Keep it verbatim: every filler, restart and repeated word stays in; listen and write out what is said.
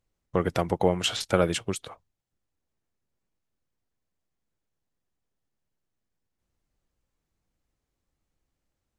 porque tampoco vamos a estar a disgusto.